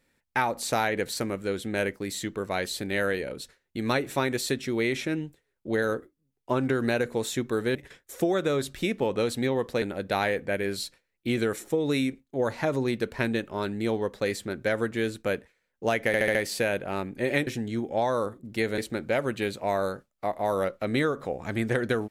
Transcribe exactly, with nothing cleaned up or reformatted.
outside of some of those medically supervised scenarios. You might find a situation where under medical supervision, for those people, those meal replacement, a diet that is either fully or heavily dependent on meal replacement beverages. But like I, I said, um, and you are given replacement beverages are, are, are a miracle. I mean, they're, they're